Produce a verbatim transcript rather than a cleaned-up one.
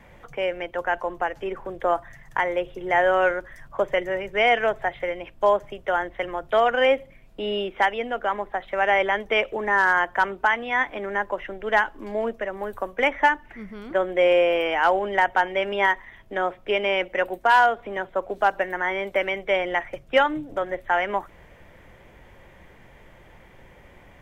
que me toca compartir junto al legislador José Luis Berros, a Yeren Espósito, a Anselmo Torres, y sabiendo que vamos a llevar adelante una campaña en una coyuntura muy pero muy compleja, uh-huh. donde aún la pandemia nos tiene preocupados y nos ocupa permanentemente en la gestión, donde sabemos